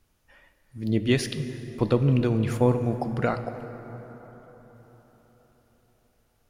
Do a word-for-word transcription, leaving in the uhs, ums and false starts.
w niebieskim, podobnym do uniformu kubraku.